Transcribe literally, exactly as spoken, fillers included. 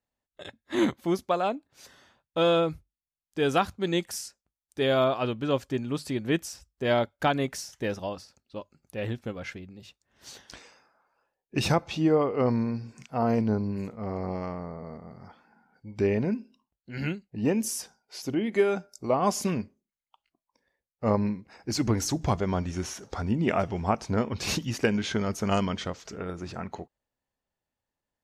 Fußballern. Äh, der sagt mir nix. Der, also bis auf den lustigen Witz, der kann nix, der ist raus. So, der hilft mir bei Schweden nicht. Ich habe hier ähm, einen äh, Dänen. Mhm. Jens Strüge Larsen. Ähm, ist übrigens super, wenn man dieses Panini-Album hat, ne, und die isländische Nationalmannschaft äh, sich anguckt.